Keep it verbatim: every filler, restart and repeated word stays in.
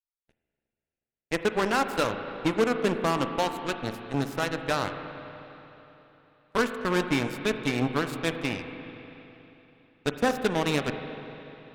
If it were not so, he would have been found a false witness in the sight of God. First Corinthians fifteen, verse fifteen. The testimony of a